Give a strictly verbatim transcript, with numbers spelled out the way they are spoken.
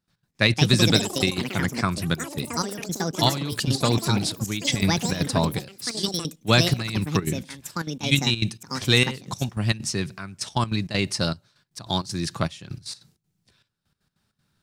Data visibility and accountability. Are your consultants reaching their targets? Where can they improve? You need clear, comprehensive, and timely data to answer these questions.